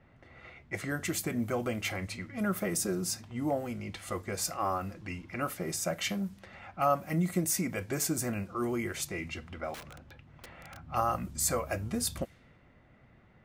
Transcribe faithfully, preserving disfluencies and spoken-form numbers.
If you're interested in building QIIME two interfaces, you only need to focus on the interface section, um, and you can see that this is in an earlier stage of development. Um, so at this point,